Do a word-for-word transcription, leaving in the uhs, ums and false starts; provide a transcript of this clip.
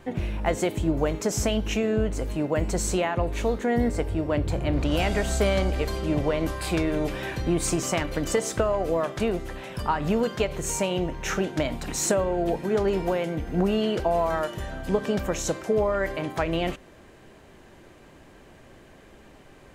As if you went to Saint Jude's, if you went to Seattle Children's, if you went to M D Anderson, if you went to U C San Francisco or Duke, uh, you would get the same treatment. So really, when we are looking for support and financial